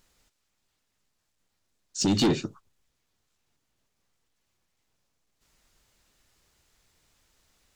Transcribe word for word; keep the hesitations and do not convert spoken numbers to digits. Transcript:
científico.